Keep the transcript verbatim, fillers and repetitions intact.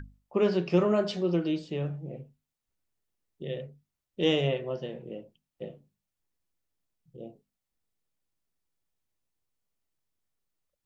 그래서 결혼한 친구들도 있어요. 예, 예, 예, 예, 맞아요. 예, 예, 예.